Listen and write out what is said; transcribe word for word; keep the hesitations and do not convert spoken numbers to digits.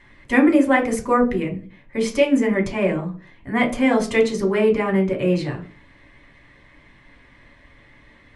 Germany's like a scorpion. Her sting's in her tail, and that tail stretches away down into Asia.